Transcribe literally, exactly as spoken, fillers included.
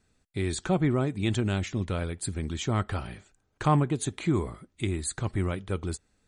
is copyright the International Dialects of English Archive. Comma Gets a Cure is copyright Douglas